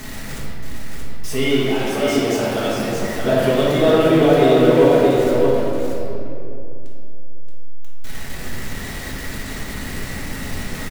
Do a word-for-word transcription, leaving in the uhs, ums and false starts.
Sí, sí, exactamente. La que no tira arriba y luego ahí se bota.